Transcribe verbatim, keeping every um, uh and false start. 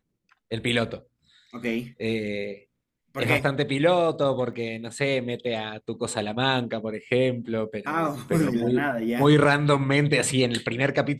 el piloto. Ok. Eh, ¿Por es qué? bastante piloto porque, no sé, mete a Tuco Salamanca, por ejemplo, pero, Ah, pero de la muy, nada, ya. muy randommente, así en el primer capítulo